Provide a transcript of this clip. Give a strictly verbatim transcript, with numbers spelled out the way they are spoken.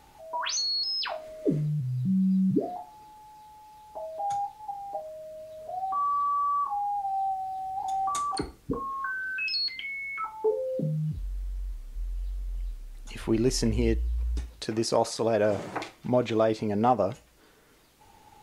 If we listen here to this oscillator modulating another,